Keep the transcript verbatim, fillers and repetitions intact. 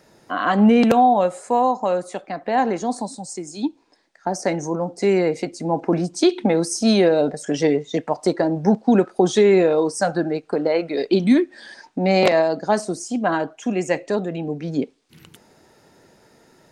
un élan fort sur Quimper. Les gens s'en sont saisis grâce à une volonté effectivement politique, mais aussi euh, parce que j'ai, j'ai porté quand même beaucoup le projet euh, au sein de mes collègues euh, élus, mais euh, grâce aussi ben, à tous les acteurs de l'immobilier.